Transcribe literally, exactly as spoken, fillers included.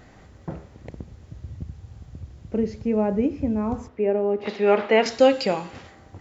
прыжки воды финал с первого четвертое в токио